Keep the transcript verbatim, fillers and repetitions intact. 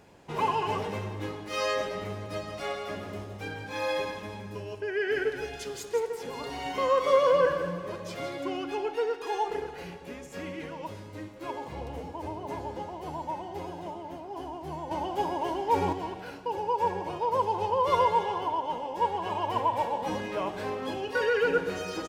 Giustizia